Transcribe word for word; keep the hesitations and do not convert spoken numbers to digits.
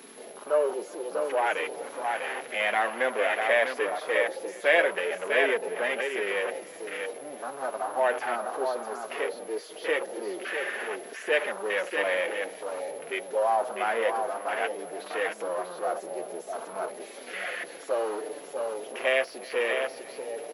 No, it was, it was a Friday. Friday. And I remember I cashed it Saturday, and the lady at the bank said, hmm, I'm having a hard time pushing this, this check through. The second red flag didn't go off in my head because I'm like, I need this check, so I'm about to get this money. So, so cash the check.